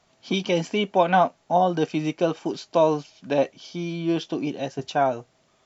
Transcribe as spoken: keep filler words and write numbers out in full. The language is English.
He can still point out all the physical food stalls that he used to eat as a child